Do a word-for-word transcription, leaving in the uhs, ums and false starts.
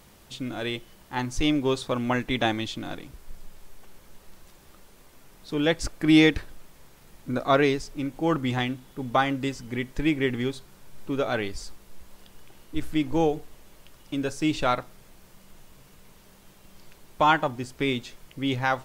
array, and same goes for multi-dimension array. So let's create the arrays in code behind to bind these grid three grid views to the arrays. If we go in the C sharp part of this page, we have